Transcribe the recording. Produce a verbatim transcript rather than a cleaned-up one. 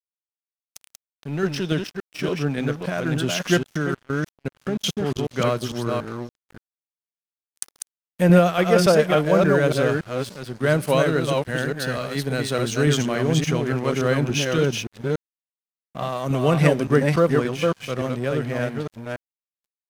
to nurture their children in the patterns of Scripture and the principles of God's Word. And uh, I guess I, I wonder, as a, as a grandfather, as a parent, uh, even as I was raising my own children, whether I understood, uh, on the one hand, the great privilege, but on the other hand,